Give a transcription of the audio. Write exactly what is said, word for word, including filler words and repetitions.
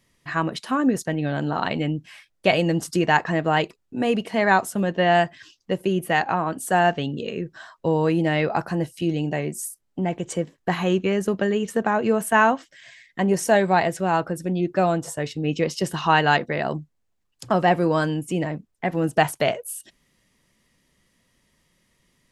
how much time you're spending on online, and getting them to do that, kind of like maybe clear out some of the the feeds that aren't serving you, or, you know, are kind of fueling those negative behaviors or beliefs about yourself. And you're so right as well, because when you go onto social media, it's just a highlight reel of everyone's, you know, everyone's best bits.